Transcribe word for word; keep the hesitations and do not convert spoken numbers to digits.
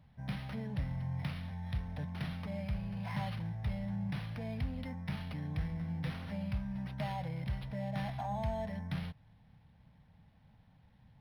do it, but today hasn't been the day to be doing the things that it is that I ought to be.